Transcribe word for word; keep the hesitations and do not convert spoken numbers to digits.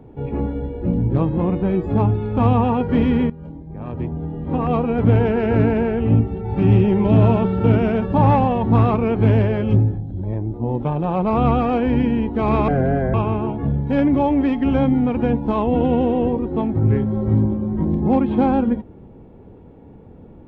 Gör dig sakta vid, ja det farväl. Vi måste ta farväl. Men på balalaika, en gång vi glömmer dessa år som flytt. Vår kärlek